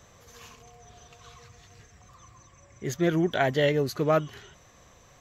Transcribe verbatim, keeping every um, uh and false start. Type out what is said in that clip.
इसमें रूट आ जाएगा। उसके बाद